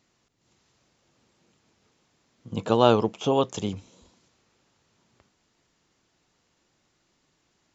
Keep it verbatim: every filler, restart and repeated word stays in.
николая рубцова три